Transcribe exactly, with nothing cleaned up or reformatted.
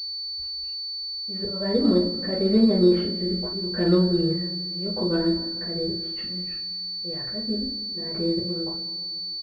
Izooba rimwe nkareeba enyamiishwa zirikwiruka n'obwira. Ey'okubanza nkareeba ekicuncu, eyakabiri naareeba engwe.